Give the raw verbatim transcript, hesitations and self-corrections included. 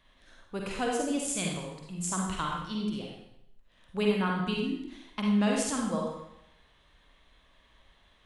were cosily assembled in some part of India, when an unbidden and most unwelcome